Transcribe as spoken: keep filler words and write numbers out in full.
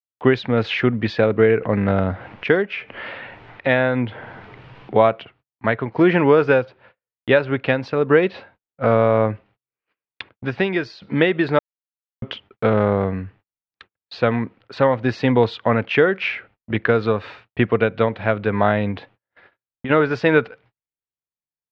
Christmas should be celebrated on a church. And what my conclusion was that yes, we can celebrate. Uh, the thing is, maybe it's not um, some some of these symbols on a church because of people that don't have the mind. You know, it's the same that